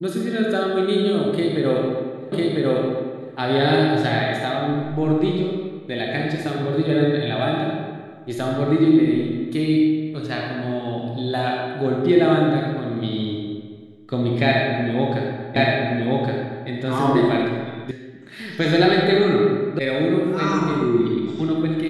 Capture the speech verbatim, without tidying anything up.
No sé si no estaba muy niño o qué, pero, qué, pero había, o sea, estaba un bordillo de la cancha, estaba un bordillo era en, en la banda, y estaba un bordillo y le di que, o sea, como la golpeé la banda con mi, con mi cara, con mi boca, cara, con mi boca. Entonces Ah, me ok. partí. Pues solamente uno, pero uno fue el Ah, que, uno fue el que